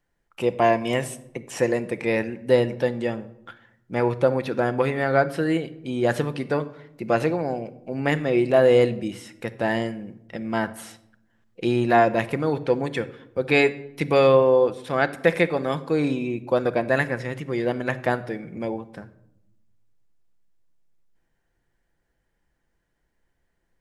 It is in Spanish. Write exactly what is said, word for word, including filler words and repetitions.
que para mí es excelente, que es de Elton John. Me gusta mucho también Bohemian Rhapsody y hace poquito, tipo hace como un mes me vi la de Elvis, que está en, en Max. Y la verdad es que me gustó mucho, porque tipo son artistas que conozco y cuando cantan las canciones tipo yo también las canto y me gusta.